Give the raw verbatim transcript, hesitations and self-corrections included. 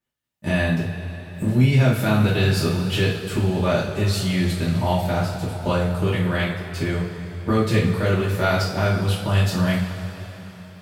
And we have found that it is a legit tool that is used in all facets of play, including ranked, to rotate incredibly fast. I was playing some ranked